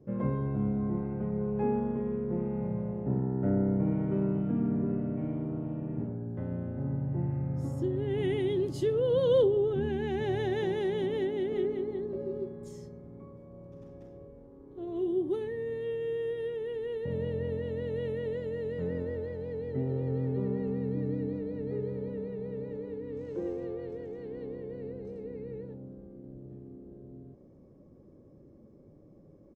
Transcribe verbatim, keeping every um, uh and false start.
Since you went away,